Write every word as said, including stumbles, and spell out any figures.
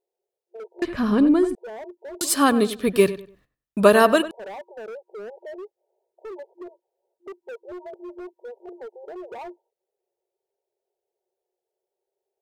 تھاہن منٛز ژھارنٕچ فکر برابر